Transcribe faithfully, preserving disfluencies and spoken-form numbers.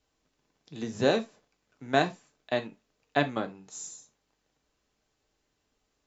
Lizeth Math and Emmons